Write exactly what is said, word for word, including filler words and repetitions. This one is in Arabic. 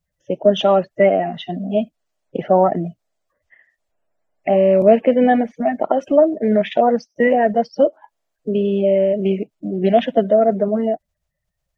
بس يكون شاور ساقع عشان ايه؟ يفوقني. آه وغير كده ان انا سمعت اصلا ان الشاور الساقع ده الصبح بي... بي... بينشط الدورة الدموية